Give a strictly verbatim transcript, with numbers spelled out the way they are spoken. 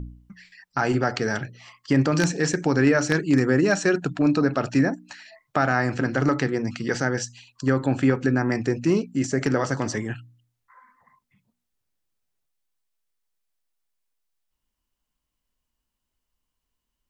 ahí va a quedar. Y entonces ese podría ser y debería ser tu punto de partida para enfrentar lo que viene, que ya sabes, yo confío plenamente en ti y sé que lo vas a conseguir.